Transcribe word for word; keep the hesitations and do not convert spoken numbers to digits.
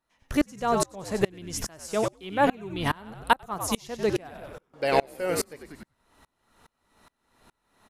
président du conseil d'administration, et Marie-Lou Mihan, apprentie chef de chœur. Ben, on fait un spectacle.